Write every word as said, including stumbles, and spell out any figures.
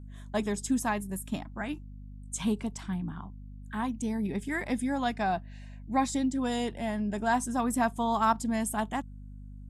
Like there's two sides of this camp, right? Take a time out. I dare you. If you're if you're like a rush into it and the glasses always half full optimist, that, that